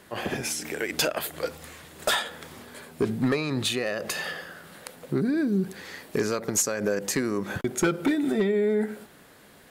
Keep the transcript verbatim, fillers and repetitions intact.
This is gonna be tough, but the main jet woo, is up inside that tube. It's up in there.